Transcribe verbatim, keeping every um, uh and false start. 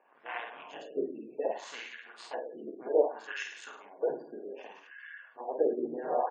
that you just do the best thing to set the wall position so you win the position. All that you know.